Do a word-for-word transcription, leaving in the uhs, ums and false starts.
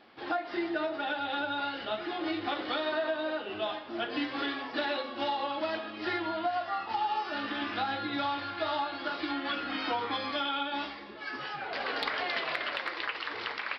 Cinderella, to meet her bella, pretty princess boy, when she will ever fall and deny your stars that you would be so